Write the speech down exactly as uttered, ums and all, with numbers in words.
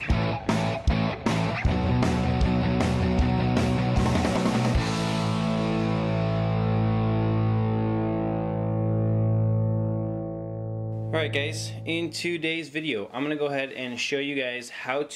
Alright guys, in today's video I'm going to go ahead and show you guys how